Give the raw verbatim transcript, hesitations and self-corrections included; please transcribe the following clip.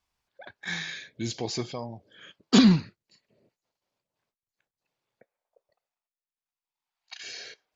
Juste pour se faire. un-